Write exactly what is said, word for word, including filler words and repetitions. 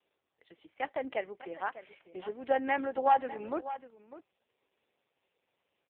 Je suis certaine qu'elle vous plaira. Et je vous donne même le droit de vous moquer.